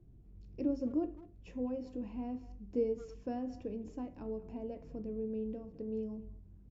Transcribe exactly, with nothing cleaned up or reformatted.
It was a good choice to have this first to incite our palate for the remainder of the meal